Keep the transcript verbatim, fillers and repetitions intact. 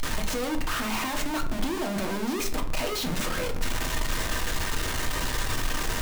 I think I have not given the least occasion for it.